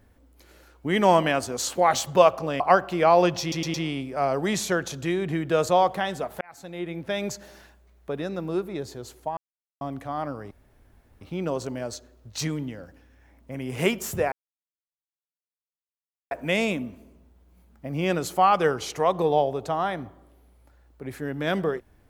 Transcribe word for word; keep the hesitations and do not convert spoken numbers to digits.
We know him as a swashbuckling archaeology uh, research dude who does all kinds of fascinating things. But in the movie is his father, Sean Connery. He knows him as Junior. And he hates that name. And he and his father struggle all the time. But if you remember,